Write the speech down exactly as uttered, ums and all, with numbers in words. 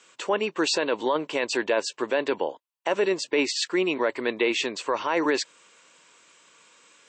twenty percent of lung cancer deaths preventable. Evidence-based screening recommendations for high-risk